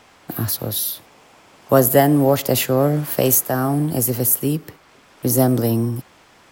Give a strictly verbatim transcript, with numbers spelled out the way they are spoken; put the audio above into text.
Assos, was then washed ashore, face down, as if asleep, resembling